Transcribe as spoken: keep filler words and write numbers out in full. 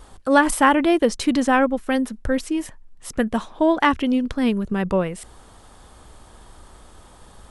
Last Saturday, those two desirable friends of Percy's spent the whole afternoon playing with my boys.